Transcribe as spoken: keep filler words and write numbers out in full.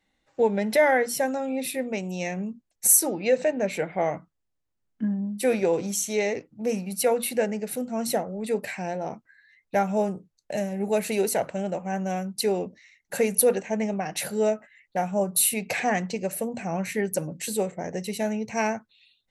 我们这儿相当于是每年四五月份的时候，嗯，就有一些位于郊区的那个蜂糖小屋就开了，然后，嗯、如果是有小朋友的话呢，就可以坐着他那个马车，然后去看这个蜂糖是怎么制作出来的，就相当于它。